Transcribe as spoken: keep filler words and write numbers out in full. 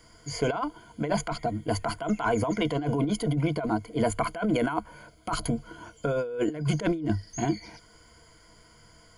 cela, mais l'aspartame. L'aspartame, par exemple, est un agoniste du glutamate. Et l'aspartame, il y en a partout. Euh, la glutamine, hein,